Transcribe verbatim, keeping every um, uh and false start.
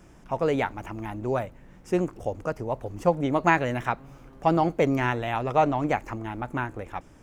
เขาก็เลยอยากมาทำงานด้วยซึ่งผมก็ถือว่าผมโชคดีมากๆเลยนะครับเพราะน้องเป็นงานแล้วแล้วก็น้องอยากทำงานมากๆเลยครับ